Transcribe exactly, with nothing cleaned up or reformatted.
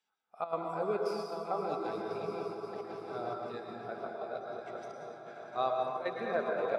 Um, I would I was nineteen, uh, and I thought, well, that's interesting. Um, I do have like a